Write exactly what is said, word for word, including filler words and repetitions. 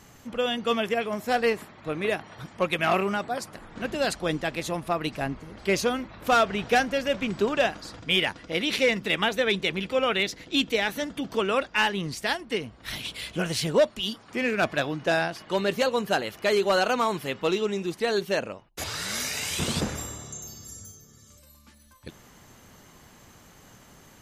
¿Compro en Comercial González? Pues mira, porque me ahorro una pasta. ¿No te das cuenta que son fabricantes? Que son fabricantes de pinturas. Mira, elige entre más de veinte mil colores y te hacen tu color al instante. Ay, los de Segopi. ¿Tienes unas preguntas? Comercial González, calle Guadarrama once, Polígono Industrial El Cerro.